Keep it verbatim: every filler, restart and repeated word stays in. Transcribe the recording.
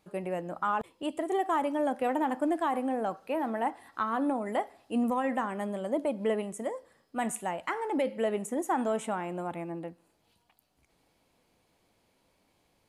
ണ്ടി വന്നു ആൾ ഇത്തരത്തിലുള്ള കാര്യങ്ങളിലൊക്കെ അവിടെ നടക്കുന്ന കാര്യങ്ങളിലൊക്കെ നമ്മളെ ആളിനോളിൽ ഇൻവോൾവ് ആണെന്നുള്ളത് ബെറ്റ് ബ്ലെവിൻസിന് മനസ്സിലായി. അങ്ങനെ ബെറ്റ് ബ്ലെവിൻസിന് സന്തോഷമായെന്ന് പറയുന്നുണ്ട്.